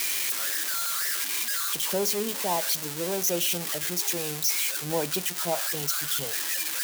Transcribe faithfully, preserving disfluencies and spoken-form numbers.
The closer he got to the realization of his dreams, the more difficult things became.